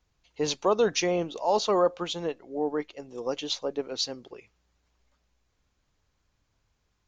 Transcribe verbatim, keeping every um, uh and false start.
His brother James also represented Warwick in the Legislative Assembly.